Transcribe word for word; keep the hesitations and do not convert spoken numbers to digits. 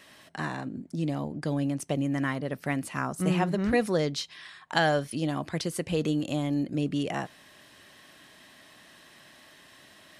um, you know, going and spending the night at a friend's house. They mm-hmm. have the privilege of, you know, participating in maybe a